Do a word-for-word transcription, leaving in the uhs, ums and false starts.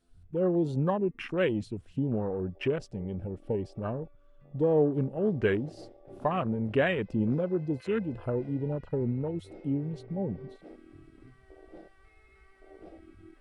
There was not a trace of humor or jesting in her face now, though in old days, fun and gaiety never deserted her even at her most earnest moments.